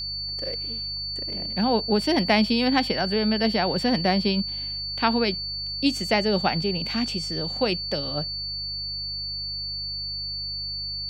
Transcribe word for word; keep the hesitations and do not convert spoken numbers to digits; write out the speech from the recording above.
对 对, 对。然后我是很担心，因为他写到这边没有再写来，我是很担心他会不会一直在这个环境里，他其实会得